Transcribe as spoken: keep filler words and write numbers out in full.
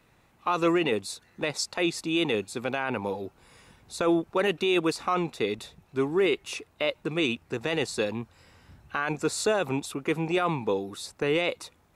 other innards, less tasty innards of an animal. So when a deer was hunted, the rich ate the meat, the venison, and the servants were given the umbles. They ate